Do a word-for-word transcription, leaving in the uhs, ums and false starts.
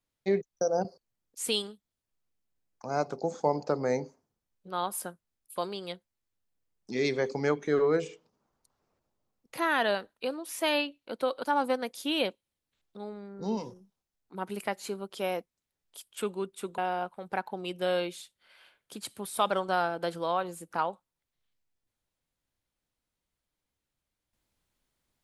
Meio-dia, né? Sim. Ah, tô com fome também. Nossa, fominha. E aí, vai comer o que hoje? Cara, eu não sei. Eu tô, eu tava vendo aqui Hum, um, um aplicativo que é que Too Good To Go pra comprar comidas que, tipo, sobram da- das lojas e tal.